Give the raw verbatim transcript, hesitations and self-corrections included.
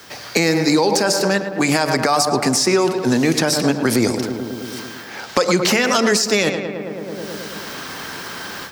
In the Old Testament, we have the gospel concealed, in the New Testament, revealed. But you can't understand